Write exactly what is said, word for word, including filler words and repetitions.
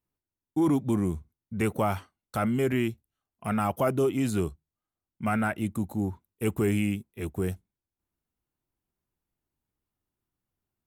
Urukpuru dịkwa ka mmiri ọ na-akwado izo mana ikuku ekweghị ekwe.